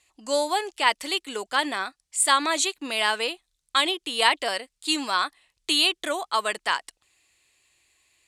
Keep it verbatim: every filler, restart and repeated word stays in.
Goan Catholic लोकांना सामाजिक मेळावे आणि टियाटर किंवा टिएट्रो आवडतात.